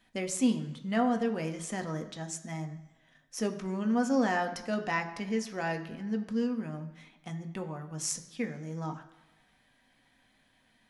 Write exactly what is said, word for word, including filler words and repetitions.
There seemed no other way to settle it just then, so Bruin was allowed to go back to his rug in the blue room, and the door was securely locked.